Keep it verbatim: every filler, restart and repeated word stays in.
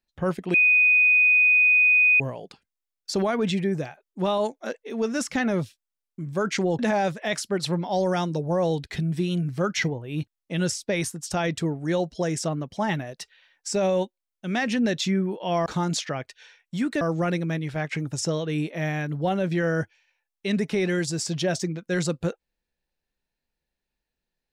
perfectly world. So why would you do that? Well, uh, with this kind of virtual, to have experts from all around the world convene virtually in a space that's tied to a real place on the planet. So imagine that you are a construct. You are running a manufacturing facility and one of your indicators is suggesting that there's a